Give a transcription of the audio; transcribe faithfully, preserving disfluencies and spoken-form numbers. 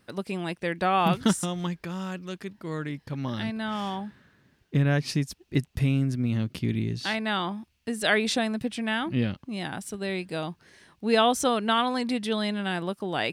looking like their dogs. Oh my God, look at Gordy. Come on. I know. It actually, it's, it pains me how cute he is. I know. Is Are you showing the picture now? Yeah. Yeah, so there you go. We also, not only do Julian and I look alike,